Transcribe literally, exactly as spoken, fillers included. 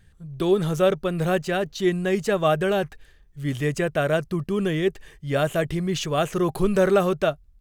दोन हजार पंधराच्या चेन्नईच्या वादळात विजेच्या तारा तुटू नयेत यासाठी मी श्वास रोखून धरला होता.